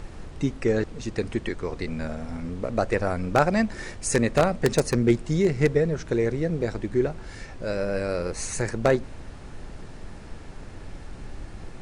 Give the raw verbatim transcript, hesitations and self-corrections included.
Tik egiten tutuk ordin uh, bateran barnen, zen eta pentsatzen baitie heben Euskal Herrian behar dugula uh, zerbait